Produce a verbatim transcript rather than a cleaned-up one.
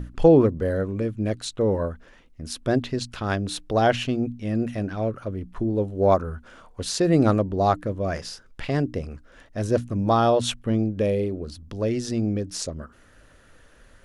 polar bear lived next door and spent his time splashing in and out of a pool of water or sitting on a block of ice, panting as if the mild spring day was blazing midsummer.